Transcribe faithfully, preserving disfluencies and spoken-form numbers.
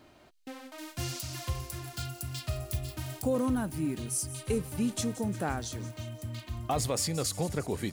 Coronavírus. Evite o contágio. As vacinas contra a Covid